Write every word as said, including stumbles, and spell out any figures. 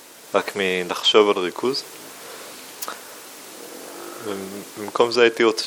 רק מלחשוב על ריכוז. ובמקום זה הייתי רוצה